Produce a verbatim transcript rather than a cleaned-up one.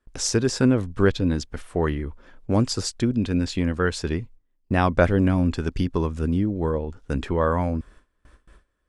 A citizen of Britain is before you, once a student in this university, now better known to the people of the New World than to our own.